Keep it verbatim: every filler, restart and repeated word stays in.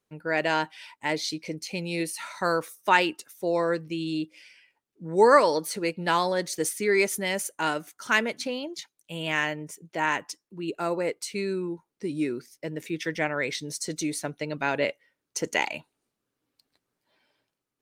Greta as she continues her fight for the world to acknowledge the seriousness of climate change, and that we owe it to the youth and the future generations to do something about it today.